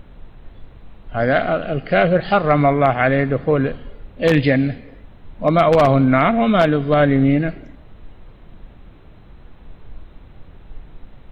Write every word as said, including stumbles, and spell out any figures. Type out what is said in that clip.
هذا الكافر حرم الله عليه دخول الجنة ومأواه النار وما للظالمين